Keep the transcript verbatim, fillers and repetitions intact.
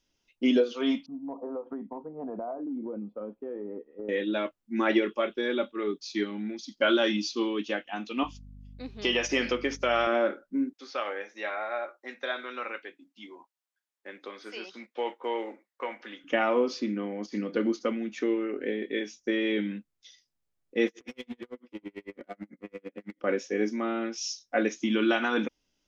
Y los ritmos, los ritmos en general, y bueno, sabes que eh, la mayor parte de la producción musical la hizo Jack Antonoff, que ya siento que está, tú sabes, ya entrando en lo repetitivo. Entonces sí. Es un poco complicado si no, si no te gusta mucho eh, este, este género que a mi, a mi parecer es más al estilo Lana del Rey.